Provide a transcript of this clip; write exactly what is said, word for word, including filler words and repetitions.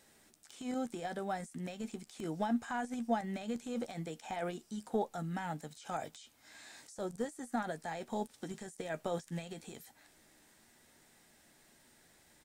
Q, the other one is negative Q. One positive, one negative, and they carry equal amount of charge. So this is not a dipole because they are both negative.